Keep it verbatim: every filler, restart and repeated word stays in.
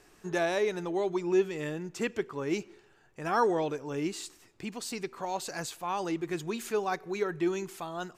day and in the world we live in, typically, in our world at least, people see the cross as folly because we feel like we are doing fine